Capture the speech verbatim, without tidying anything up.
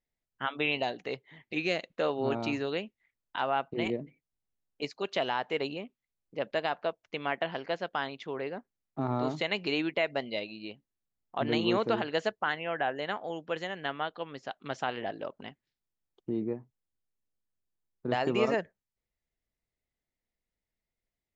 हम भी नहीं डालते। ठीक है, तो वो चीज हाँ हो गई। अब आपने ठीक है। इसको चलाते रहिए जब तक आपका टमाटर हल्का सा पानी छोड़ेगा, तो हाँ उससे ना ग्रेवी टाइप बन जाएगी ये। और नहीं बिल्कुल हो तो सही। हल्का सा पानी और डाल देना, और ऊपर से ना नमक और मिसा, मसाले डाल लो अपने। ठीक है, फिर इसके डाल दिए बाद? सर?